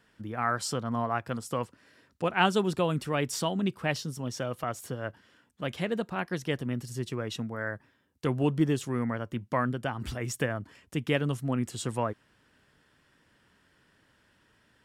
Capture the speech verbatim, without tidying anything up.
the arson and all that kind of stuff. But as I was going through, I had so many questions to myself as to, like, how did the Packers get them into the situation where there would be this rumour that they burned the damn place down to get enough money to survive?